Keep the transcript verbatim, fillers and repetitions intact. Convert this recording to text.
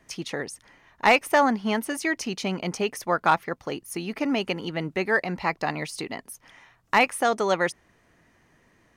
Teachers, I Excel enhances your teaching and takes work off your plate so you can make an even bigger impact on your students. I Excel delivers